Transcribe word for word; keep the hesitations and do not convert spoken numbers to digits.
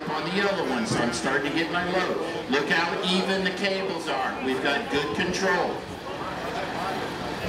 On the yellow one, so I'm starting to get my load. Look how even the cables are. We've got good control.